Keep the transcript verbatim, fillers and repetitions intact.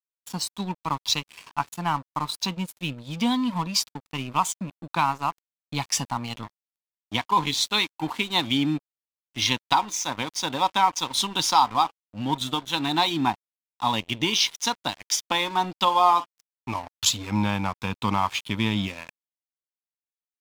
se Stůl pro tři a chce nám prostřednictvím jídelního lístku, který vlastní, ukázat, jak se tam jedlo. Jako historik kuchyně vím, že tam se v roce devatenáct set osmdesát dva moc dobře nenajíme. Ale když chcete experimentovat... No, příjemné na této návštěvě je,